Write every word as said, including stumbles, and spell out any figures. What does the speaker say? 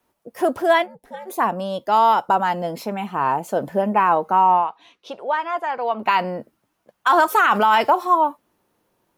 คือเพื่อนเพื่อนสามีก็ประมาณหนึ่งใช่ไหมคะส่วนเพื่อนเราก็คิดว่าน่าจะรวมกันเอาสักสามร้อยก็พอ